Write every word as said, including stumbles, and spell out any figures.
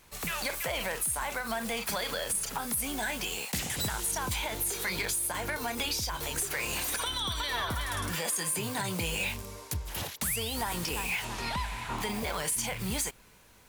Your favorite Cyber Monday playlist on Z ninety. Non-stop hits for your Cyber Monday shopping spree. Come on now. This is Z ninety. Z ninety. The newest hit music.